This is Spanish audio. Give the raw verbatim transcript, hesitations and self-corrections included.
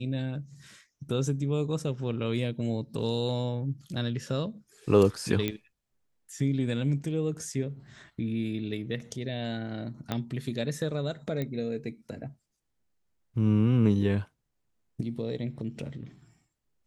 todo ese tipo de cosas, pues lo había como todo analizado. Lo doxió. La idea- Sí, literalmente lo doxió. Y la idea es que era amplificar ese radar para que lo detectara Mm, ya. y poder encontrarlo.